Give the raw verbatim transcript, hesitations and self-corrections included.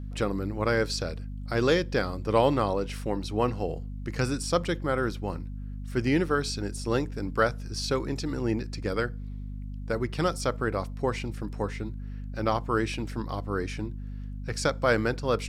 Gentlemen, what I have said, I lay it down that all knowledge forms one whole, because its subject matter is one. For the universe in its length and breadth is so intimately knit together that we cannot separate off portion from portion and operation from operation, except by a mental abstraction